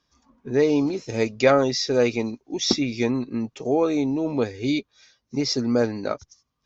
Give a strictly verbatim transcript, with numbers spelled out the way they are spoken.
Daymi thegga isragen usigen n tɣuri n umehhi n yiselmaden-a.